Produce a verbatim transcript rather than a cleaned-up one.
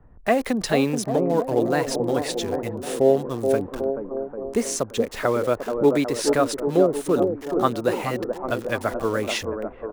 Air contains more or less moisture in the form of vapour. This subject, however, will be discussed more fully under the head of evaporation.